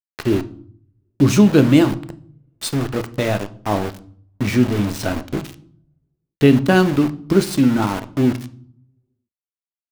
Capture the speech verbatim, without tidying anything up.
que o julgamento se refere aos judaizantes, tentando pressionar os